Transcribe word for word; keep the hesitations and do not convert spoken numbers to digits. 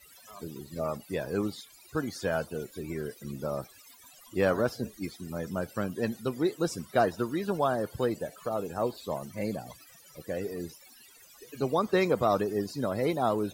it was, um, yeah, it was pretty sad to, to hear it. And uh, yeah, rest in peace, my my friend. And the re- listen, guys, the reason why I played that Crowded House song, "Hey Now," okay, is the one thing about it is, you know, "Hey Now" is